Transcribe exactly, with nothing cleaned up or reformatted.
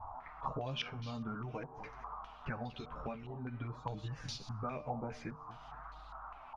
trois chemin de Lourette, quarante-trois mille deux cent dix Bas-en-Basset